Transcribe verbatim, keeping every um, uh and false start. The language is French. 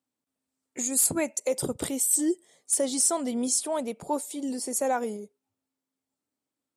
Je souhaite être précis s'agissant des missions et des profils de ces salariés.